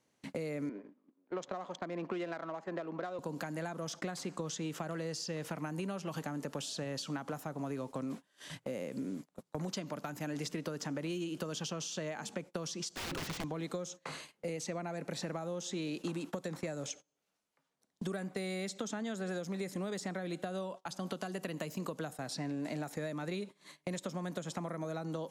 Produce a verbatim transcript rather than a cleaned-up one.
Eh, Los trabajos también incluyen la renovación de alumbrado con candelabros clásicos y faroles eh, fernandinos. Lógicamente, pues es una plaza, como digo, con, eh, con mucha importancia en el distrito de Chamberí, y todos esos eh, aspectos históricos y simbólicos eh, se van a ver preservados y, y potenciados. Durante estos años, desde dos mil diecinueve, se han rehabilitado hasta un total de treinta y cinco plazas en, en la ciudad de Madrid. En estos momentos estamos remodelando